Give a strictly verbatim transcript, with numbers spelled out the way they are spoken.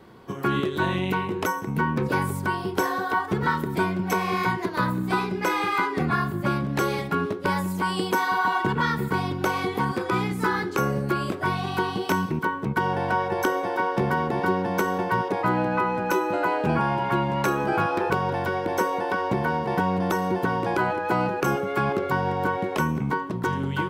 Lane. Yes, we know the Muffin Man, the Muffin Man, the Muffin Man. Yes, we know the Muffin Man who lives on Drury Lane. Do you